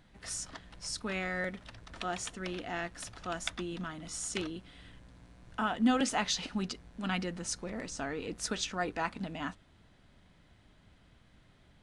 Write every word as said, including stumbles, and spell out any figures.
x squared plus three x plus b minus c. Uh, notice actually we d when I did the square, sorry, it switched right back into math.